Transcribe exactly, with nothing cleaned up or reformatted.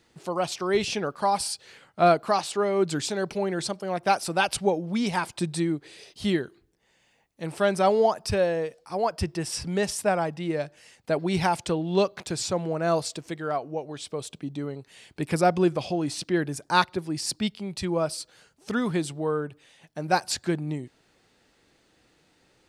for restoration or cross uh, crossroads or center point or something like that. So that's what we have to do here. And friends, I want to I want to dismiss that idea that we have to look to someone else to figure out what we're supposed to be doing, because I believe the Holy Spirit is actively speaking to us through His Word, and that's good news.